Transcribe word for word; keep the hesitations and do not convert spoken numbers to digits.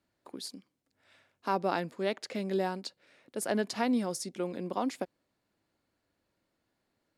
grüßen. Habe ein Projekt kennengelernt, das eine Tiny-House-Siedlung in Braunschweig